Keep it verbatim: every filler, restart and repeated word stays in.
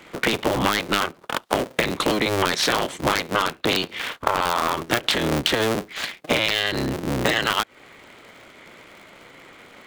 people might not, including myself, might not be um, attuned to. And then I